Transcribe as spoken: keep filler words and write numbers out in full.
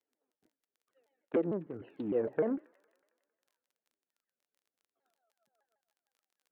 Can you hear him?